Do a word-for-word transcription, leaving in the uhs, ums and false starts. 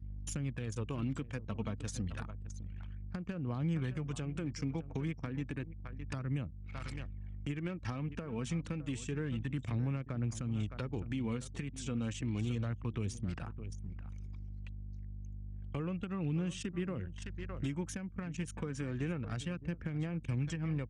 수행에 대해서도 언급했다고 밝혔습니다. 한편 왕이 외교부장 등 중국 고위 관리들에 따르면 이르면 다음 달 워싱턴 디씨를 이들이 방문할 가능성이 있다고 미 월스트리트 저널 신문이 이날 보도했습니다. 언론들은 오는 십일월 미국 샌프란시스코에서 열리는 아시아태평양 경제협력